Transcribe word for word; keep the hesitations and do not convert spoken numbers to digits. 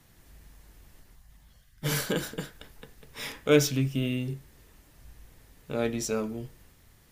Ouais, celui qui. Ah, lui, c'est un bon.